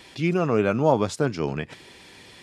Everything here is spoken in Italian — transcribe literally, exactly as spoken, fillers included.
Continuano e la nuova stagione